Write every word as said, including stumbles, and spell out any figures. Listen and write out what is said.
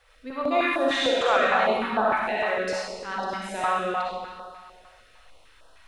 We will go for a short drive and then come back to Everett and myself.